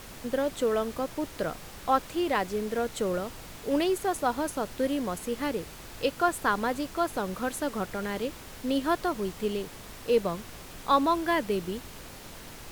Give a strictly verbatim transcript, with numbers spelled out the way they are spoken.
ରାଜେନ୍ଦ୍ର ଚୋଳଙ୍କ ପୁତ୍ର ଅଥିରାଜେନ୍ଦ୍ର ଚୋଳ ଉଣେଇଶ ଶହ ସତୁରି ମସିହାରେ ଏକ ସାମାଜିକ ସଂଘର୍ଷ ଘଟଣାରେ ନିହତ ହୋଇଥିଲେ ଏବଂ ଅମ୍ମଙ୍ଗା ଦେବୀ